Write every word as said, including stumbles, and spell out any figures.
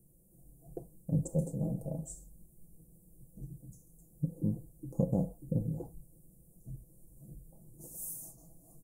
and twenty-nine pounds. Put that in there.